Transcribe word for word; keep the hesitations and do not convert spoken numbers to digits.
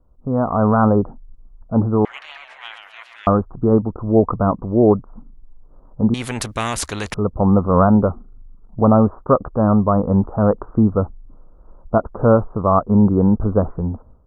Here I rallied, and had already to be able to walk about the wards, and even to bask a little upon the veranda, when I was struck down by enteric fever, that curse of our Indian possessions.